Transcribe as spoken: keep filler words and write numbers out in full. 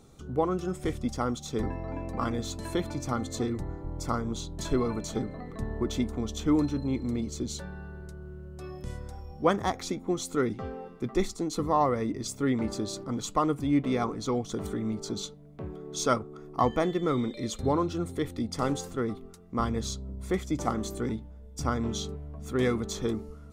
one hundred fifty times two minus fifty times two times two over two, which equals two hundred newton meters. When x equals three, the distance of R A is three meters and the span of the U D L is also three meters. So our bending moment is one hundred fifty times three minus fifty times three times three over two,